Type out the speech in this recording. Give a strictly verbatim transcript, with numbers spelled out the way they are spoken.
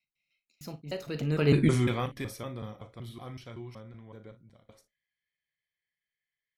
Ils sont peut-être peut-être les